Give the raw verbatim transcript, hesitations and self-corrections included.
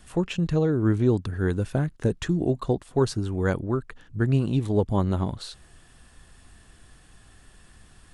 Fortune teller revealed to her the fact that two occult forces were at work bringing evil upon the house.